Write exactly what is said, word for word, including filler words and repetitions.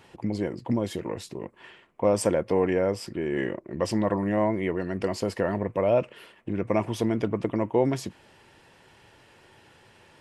¿cómo, se- cómo decirlo esto? Cosas aleatorias, que vas a una reunión y obviamente no sabes qué van a preparar, y preparan justamente el plato que no comes